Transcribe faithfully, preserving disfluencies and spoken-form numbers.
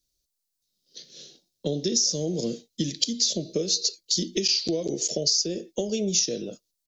En décembre, il quitte son poste qui échoit au Français Henri Michel.